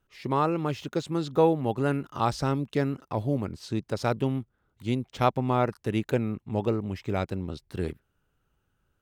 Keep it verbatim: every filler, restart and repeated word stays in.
شُمال مشرقس منٛز گوٚو مغلن آسام کٮ۪ن احومن سۭتۍ تصادم، یہنٛدۍ چھاپہٕ مار طریقن مغل مُشکلاتن منٛز ترٲوۍ۔